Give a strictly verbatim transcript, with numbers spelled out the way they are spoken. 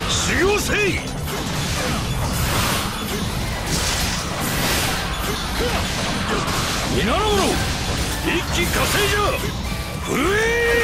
修行せい。皆の者、一気呵成じゃ。震え